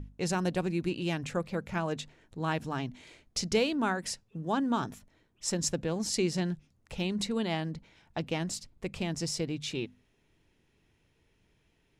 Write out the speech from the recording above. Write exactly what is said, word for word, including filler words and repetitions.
is on the W B E N Trocaire College Live Line. Today marks one month since the Bills season came to an end against the Kansas City Chiefs.